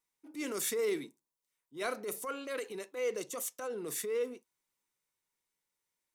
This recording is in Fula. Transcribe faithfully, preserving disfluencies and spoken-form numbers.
tabbi no feewi yarde follere ina ɓeyda coftal no feewi